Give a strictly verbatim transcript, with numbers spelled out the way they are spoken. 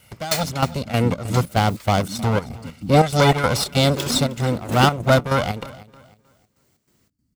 But that was not the end of the Fab Five story. Years later, a scandal centering around Weber and